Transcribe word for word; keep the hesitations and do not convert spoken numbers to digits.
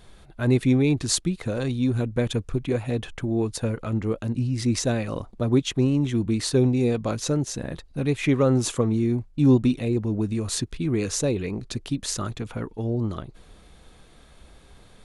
And if you mean to speak her, you had better put your head towards her under an easy sail, by which means you'll be so near by sunset that if she runs from you, you will be able with your superior sailing to keep sight of her all night.